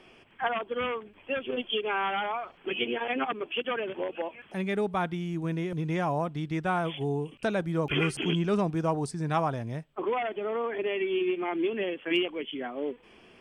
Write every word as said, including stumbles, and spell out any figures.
အဲ့တော့သူတို့ဆွေးဆွေးကြည်နာတော့မကြည်ညာရင်တော့မဖြစ်တော့တဲ့သဘောပေါ့အငယ်တို့ပါတီဝင်နေအနေနဲ့ရောဒီဒေသကိုတက်လက်ပြီးတော့ဘယ်လိုကူညီလှုပ်ဆောင်ပေးသွားဖို့စီစဉ်ထားပါလဲငယ်အခုကတော့ကျွန်တော်တို့ N L D ဒီမှာမြို့နယ်ဆယ်ရက်ကွက်ရှိတာဟုတ်